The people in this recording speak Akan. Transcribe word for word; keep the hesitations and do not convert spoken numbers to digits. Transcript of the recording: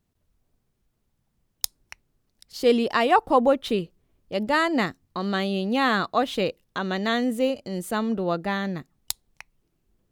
Shelly Ayokor-Botchwey yɛ Ghana ɔmannyanya a ɔhwɛ amanadze nsɛm do wɔ Ghana.